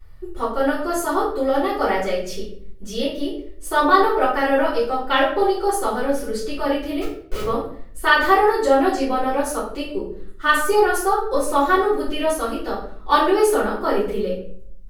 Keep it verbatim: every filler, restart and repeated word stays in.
ଫକନଙ୍କ ସହ ତୁଳନା କରାଯାଇଛି, ଯିଏକି ସମାନ ପ୍ରକାରର ଏକ କାଳ୍ପନିକ ସହର ସୃଷ୍ଟି କରିଥିଲେ ଏବଂ ସାଧାରଣ ଜନଜୀବନର ଶକ୍ତିକୁ ହାସ୍ୟରସ ଓ ସହାନୁଭୂତିର ସହିତ ଅନ୍ୱେଷଣ କରିଥିଲେ।